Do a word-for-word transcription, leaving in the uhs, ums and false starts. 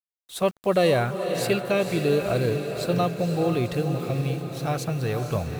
सतपदाया चिल्का बिलो आरो सोनाब बंग लैथो मोखांनि सा-सानजायाव दं।